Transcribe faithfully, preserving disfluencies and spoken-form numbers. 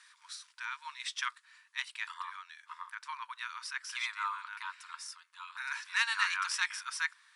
hosszú távon, és csak egy-kettő a nő. Aha. Tehát valahogy a szex... Kivéve a kántorasszony, de... Ne, ne, ne, itt a szex... A szex